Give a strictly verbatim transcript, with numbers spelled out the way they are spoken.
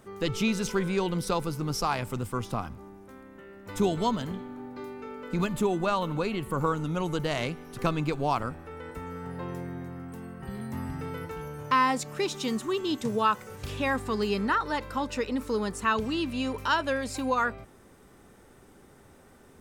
that Jesus revealed himself as the Messiah for the first time. To a woman, he went to a well and waited for her in the middle of the day to come and get water. As Christians, we need to walk carefully and not let culture influence how we view others who are